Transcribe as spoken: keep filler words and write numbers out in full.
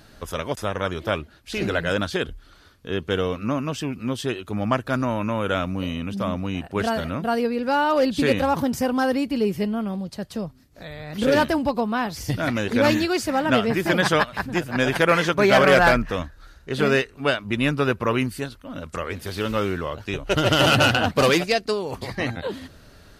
Zaragoza, Radio Tal, sí, sí. de la cadena SER. Eh, pero no no sé, no sé, como marca no no era muy, no estaba muy puesta, ¿no? Radio Bilbao, él pide sí. trabajo en SER Madrid y le dicen, no, no, muchacho, eh, sí. ruédate un poco más. Ah, me dijeron, y va Íñigo y se va a la no, B B C. Dicen eso, dice, me dijeron eso que cabría tanto. Eso de, bueno, viniendo de provincias, ¿cómo de provincias si vengo de Bilbao, tío? Provincia tú.